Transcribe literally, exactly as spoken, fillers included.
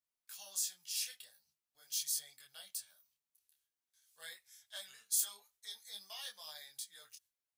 calls him chicken when she's saying goodnight to him. Right? And so, in, in my mind, you know,